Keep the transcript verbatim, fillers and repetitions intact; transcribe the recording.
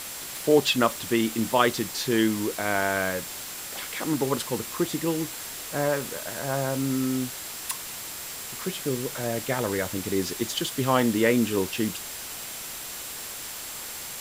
fortunate enough to be invited to, uh, I can't remember what it's called, the Critical, uh, um, the Critical uh, Gallery, I think it is. It's just behind the Angel Tube